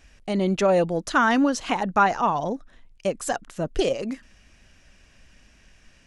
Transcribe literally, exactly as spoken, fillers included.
An enjoyable time was had by all, except the pig.